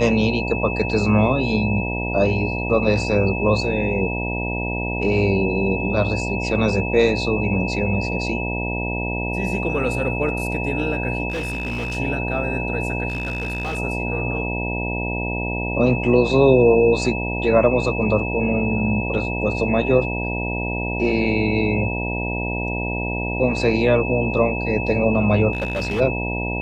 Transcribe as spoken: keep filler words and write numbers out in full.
venir y qué paquetes no, y ahí es donde se desglose eh, las restricciones de peso, dimensiones y así. Sí, sí, como los aeropuertos que tienen la cajita y si tu mochila cabe dentro de esa cajita, pues pasa, si no, no. O incluso si llegáramos a contar con un presupuesto mayor, eh, conseguir algún dron que tenga una mayor capacidad.